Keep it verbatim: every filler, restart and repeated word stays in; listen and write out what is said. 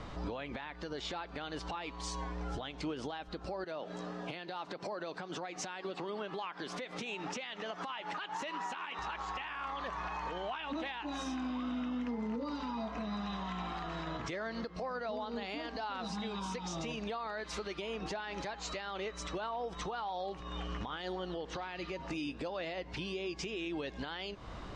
Going back to the shotgun is Pipes. Flank to his left to Porto. Handoff to Porto. Comes right side with room and blockers. fifteen ten to the five. Cuts inside. Touchdown. Wildcats. Darren DePorto on the handoff. Scoot sixteen yards for the game-tying touchdown. It's twelve twelve. Milan will try to get the go-ahead P A T with nine.